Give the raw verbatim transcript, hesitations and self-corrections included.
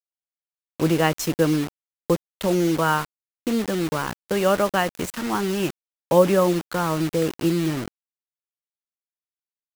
우리가 지금 고통과 힘듦과 또 여러 가지 상황이 어려움 가운데 있는